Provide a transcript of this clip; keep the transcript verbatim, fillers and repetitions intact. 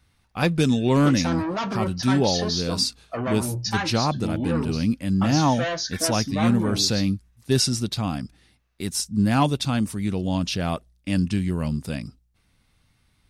I've been learning how to do all of this with the job that I've been doing, and now it's like the universe saying, this is the time. It's now the time for you to launch out and do your own thing.